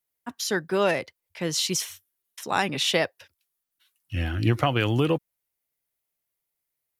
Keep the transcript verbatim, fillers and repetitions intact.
Maps are good 'cause she's f flying a ship. Yeah, you're probably a little